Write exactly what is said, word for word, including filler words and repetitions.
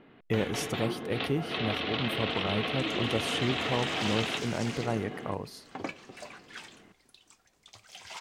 Er ist rechteckig, nach oben verbreitert und das Schildhaupt läuft in ein Dreieck aus.